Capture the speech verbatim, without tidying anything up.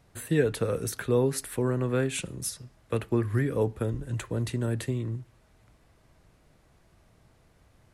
The theatre is closed for renovations, but will reopen in twenty nineteen.